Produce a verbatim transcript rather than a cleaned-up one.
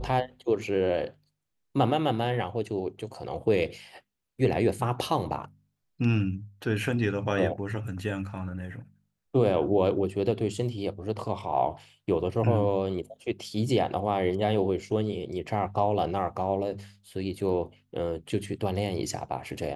他就是慢慢慢慢，然后就就可能会越来越发胖吧。嗯，对身体的话也不对。是很健康的那种。对，我我觉得对身体也不是特好。有的时嗯候你再去体检的话，人家又会说你你这儿高了那儿高了，所以就嗯、呃就去锻炼一下吧，是这样。